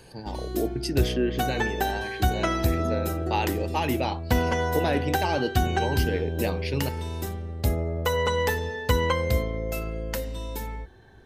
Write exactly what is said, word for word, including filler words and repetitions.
看看，我不记得是是在米兰还是在还是在巴黎了，巴黎吧。我买一瓶大的桶装水，两升的。